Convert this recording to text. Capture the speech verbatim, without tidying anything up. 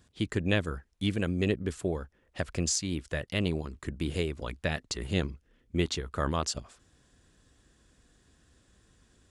He could never, even a minute before, have conceived that anyone could behave like that to him, Mitya Karamazov.